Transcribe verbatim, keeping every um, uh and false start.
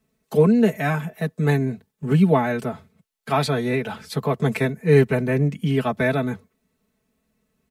Grundene er, at man rewilder græsarealer så godt man kan, øh, blandt andet i rabatterne.